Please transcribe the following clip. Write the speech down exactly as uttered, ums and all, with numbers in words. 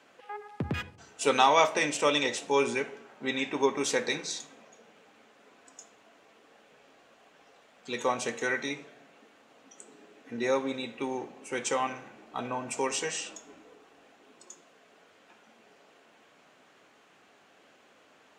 So now after installing Export Zip, we need to go to Settings, click on Security, and here we need to switch on Unknown Sources.